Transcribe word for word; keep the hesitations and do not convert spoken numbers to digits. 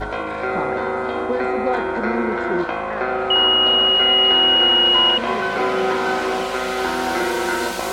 Where's the word community?